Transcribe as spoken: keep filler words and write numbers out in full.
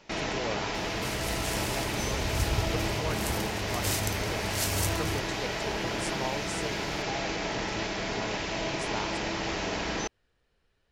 small city.